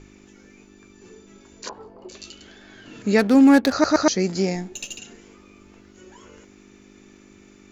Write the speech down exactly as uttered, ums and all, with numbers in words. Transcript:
Я думаю, это хорошая идея.